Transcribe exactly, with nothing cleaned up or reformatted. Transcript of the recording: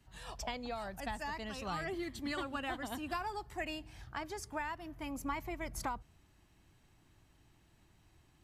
ten yards past exactly, the finish line. Or a huge meal or whatever. So you got to look pretty. I'm just grabbing things. My favorite stop